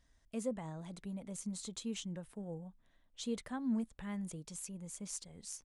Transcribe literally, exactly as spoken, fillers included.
Isabel had been at this institution before. She had come with Pansy to see the sisters.